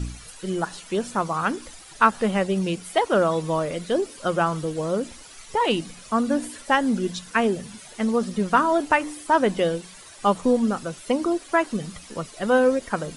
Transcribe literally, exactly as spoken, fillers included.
Illustrious savant, after having made several voyages around the world, died on the Sandwich Islands and was devoured by savages, of whom not a single fragment was ever recovered.